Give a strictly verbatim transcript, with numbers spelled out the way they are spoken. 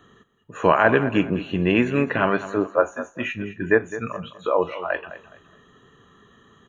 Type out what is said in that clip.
Vor allem gegen Chinesen kam es zu rassistischen Gesetzen und zu Ausschreitungen.